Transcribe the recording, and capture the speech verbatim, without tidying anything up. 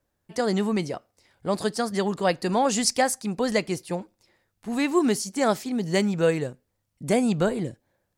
des nouveaux médias. L'entretien se déroule correctement jusqu'à ce qu'il me pose la question « Pouvez-vous me citer un film de Danny Boyle ?» Danny Boyle ?